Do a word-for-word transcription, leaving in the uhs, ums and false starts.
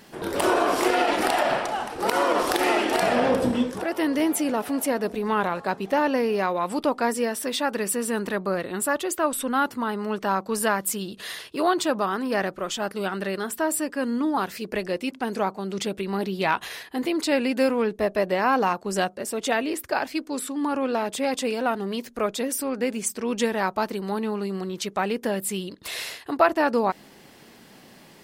Pretendenții la funcția de primar al capitalei au avut ocazia să-și adreseze întrebări, însă acestea au sunat mai multe acuzații. Ion Ceban i-a reproșat lui Andrei Năstase că nu ar fi pregătit pentru a conduce primăria, în timp ce liderul P P D A l-a acuzat pe socialist că ar fi pus umărul la ceea ce el a numit procesul de distrugere a patrimoniului municipalității. În partea a doua